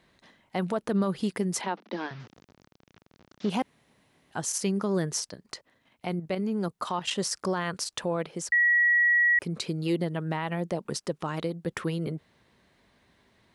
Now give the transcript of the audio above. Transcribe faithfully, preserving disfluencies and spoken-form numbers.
and what the Mohicans have done. He had a single instant, and bending a cautious glance toward his continued in a manner that was divided between